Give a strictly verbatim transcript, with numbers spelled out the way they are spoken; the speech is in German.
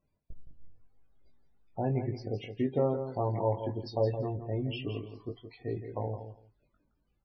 Einige Zeit später kam auch die Bezeichnung Angel Food Cake auf.